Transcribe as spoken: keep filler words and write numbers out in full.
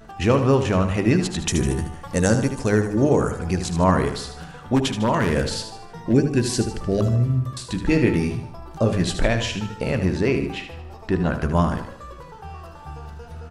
Jean Valjean had instituted an undeclared war against Marius, which Marius, with the sublime stupidity of his passion and his age, did not divine.